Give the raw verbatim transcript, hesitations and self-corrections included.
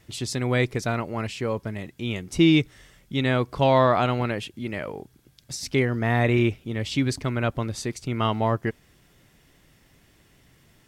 just in a way because I don't want to show up in an E M T, you know, car. I don't want to, sh- you know, scare Maddie. You know, she was coming up on the sixteen mile marker.